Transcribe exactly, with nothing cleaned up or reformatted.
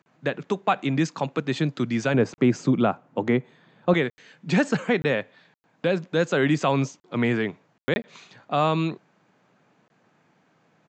that took part in this competition to design a spacesuit lah. Okay, okay, just right there. That that already sounds amazing. Okay, um,